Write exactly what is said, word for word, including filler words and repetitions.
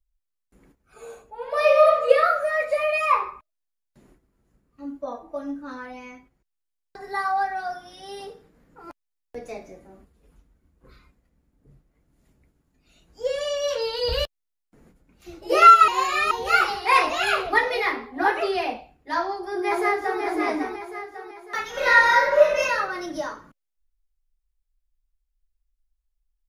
Oh my God, ये गाजर है। हम पॉपकॉर्न खा रहे हैं। फ्लावर होगी। बचा जाता। ये ये ये वन मिनट नॉट ये लाओ को कैसा कैसा कैसा पानी गिरा फिर भी पानी गया।